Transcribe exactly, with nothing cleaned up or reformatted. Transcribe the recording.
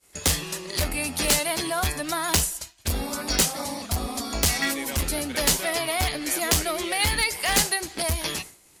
Lo que quieren los demás. Mucha interferencia no me deja de entender.